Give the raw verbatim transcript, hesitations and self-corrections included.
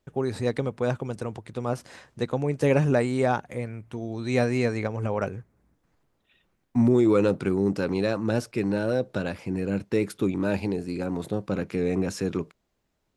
curiosidad que me puedas comentar un poquito más de cómo integras la I A en tu día a día, digamos, laboral. Muy buena pregunta. Mira, más que nada para generar texto, imágenes, digamos, ¿no? Para que venga a ser lo